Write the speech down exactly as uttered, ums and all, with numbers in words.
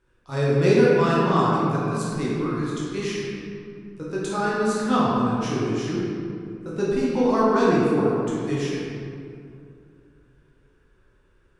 I have made up my mind that this paper is to issue, that the time has come when it should issue, that the people are ready for it to issue.